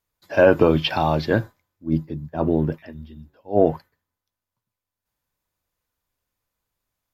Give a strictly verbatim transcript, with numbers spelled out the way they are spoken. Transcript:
Turbocharger, we could double the engine torque.